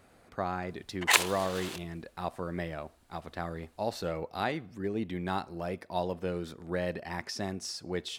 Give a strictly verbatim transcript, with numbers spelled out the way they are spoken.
Pride to Ferrari and Alfa Romeo, AlphaTauri. Also, I really do not like all of those red accents, which